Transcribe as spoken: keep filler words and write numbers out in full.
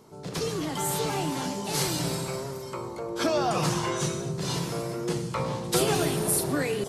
You have slain an enemy. Killing spree.